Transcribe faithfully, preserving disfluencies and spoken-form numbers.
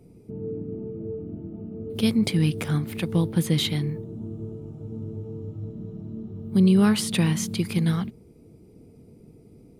Get into a comfortable position. When you are stressed, you cannot